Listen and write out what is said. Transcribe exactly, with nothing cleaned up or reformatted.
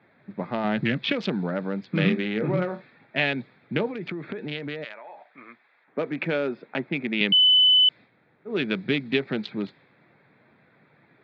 behind, yep. show some reverence maybe mm-hmm. or whatever. And nobody threw a fit in the N B A at all. Mm-hmm. But because I think in the N B A, really the big difference was